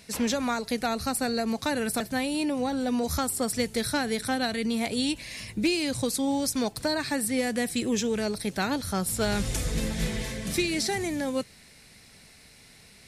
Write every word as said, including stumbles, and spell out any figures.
اسم مجمع القطاع الخاص المقرر اثنين والمخصص لاتخاذ قرار نهائي بخصوص مقترح الزيادة في أجور القطاع الخاص. في شأن